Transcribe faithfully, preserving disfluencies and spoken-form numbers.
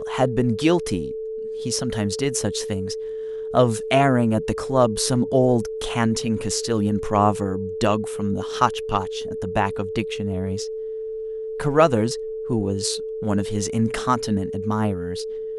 had been guilty, he sometimes did such things, of airing at the club some old canting Castilian proverb dug from the hotchpotch at the back of dictionaries. Carruthers, who was one of his incontinent admirers,